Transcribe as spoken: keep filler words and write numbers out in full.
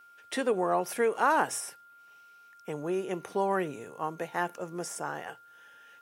to the world through us. And we implore you on behalf of Messiah